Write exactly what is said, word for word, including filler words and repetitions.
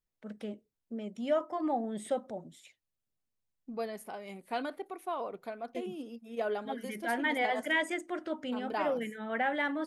porque me dio como un soponcio. Bueno, está bien. Cálmate, por favor, cálmate Sí. y, y No, hablamos de de esto todas sin estar maneras, así gracias por tu tan opinión, pero bravas. bueno, ahora hablamos